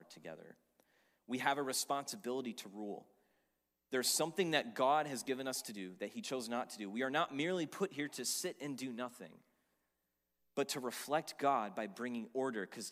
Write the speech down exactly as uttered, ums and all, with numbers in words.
together. We have a responsibility to rule. There's something that God has given us to do that he chose not to do. We are not merely put here to sit and do nothing, but to reflect God by bringing order, because